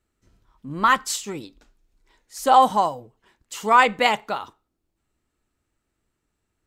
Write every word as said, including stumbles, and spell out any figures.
Mott Street, Soho, Tribeca.